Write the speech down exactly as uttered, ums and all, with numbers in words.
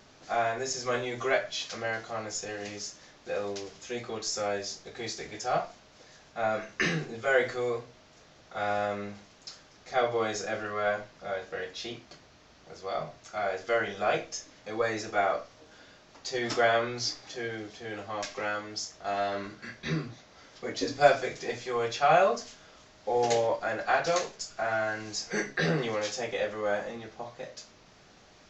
And this is my new Gretsch Americana series little three-quarter size acoustic guitar. Um, very cool. Um, cowboys everywhere. Uh, it's very cheap as well. Uh, it's very light. It weighs about two grams, two two and a half grams, um, which is perfect if you're a child or an adult and you want to take it everywhere in your pocket.